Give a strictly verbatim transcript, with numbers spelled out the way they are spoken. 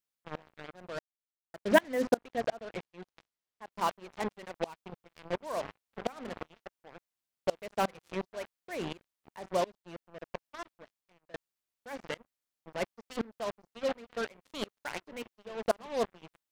Remember, representatives, but because other issues have caught the attention of Washington and the world, predominantly, of course, focused on issues like trade, as well as geopolitical conflict. And the president, who likes to see himself as deal maker in chief, tries to make deals on all of these